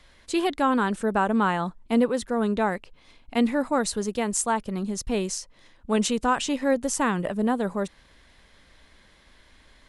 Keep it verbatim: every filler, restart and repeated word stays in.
She had gone on for about a mile, and it was growing dark, and her horse was again slackening his pace, when she thought she heard the sound of another horse.